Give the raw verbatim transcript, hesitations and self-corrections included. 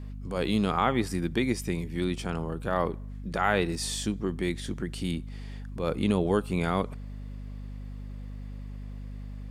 But, you know, obviously the biggest thing, if you're really trying to work out, diet is super big, super key. But, you know, working out,